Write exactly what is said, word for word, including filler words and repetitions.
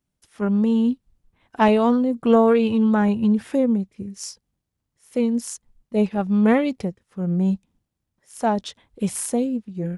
For me, I only glory in my infirmities, since they have merited for me such a Savior.